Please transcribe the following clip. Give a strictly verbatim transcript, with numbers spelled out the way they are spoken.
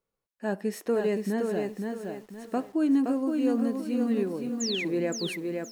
Как и сто лет назад, назад спокойно голубел над землей, шевеля пустыря